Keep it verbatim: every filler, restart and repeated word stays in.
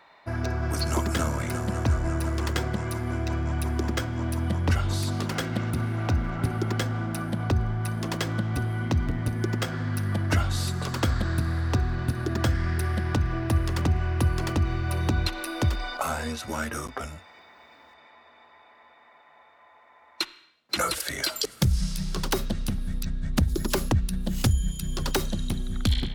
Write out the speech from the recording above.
with not knowing. Trust. Trust. Eyes wide open. No fear.